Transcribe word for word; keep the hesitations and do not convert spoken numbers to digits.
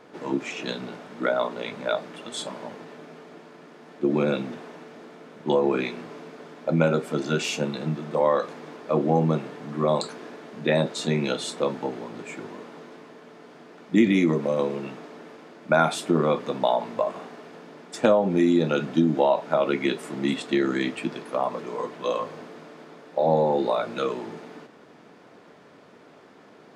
ocean drowning out to song, the wind blowing. I met a physician in the dark, a woman drunk, dancing a stumble on the shore. Didi Ramon, master of the Mamba, tell me in a doo-wop how to get from East Erie to the Commodore Club. All I know